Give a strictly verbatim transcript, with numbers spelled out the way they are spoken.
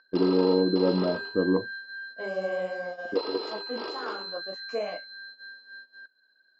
Dove, dove metterlo? Eh, sto pensando perché